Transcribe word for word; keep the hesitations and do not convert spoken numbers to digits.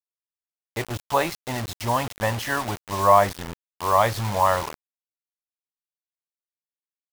It was placed in its joint venture with Verizon, Verizon Wireless.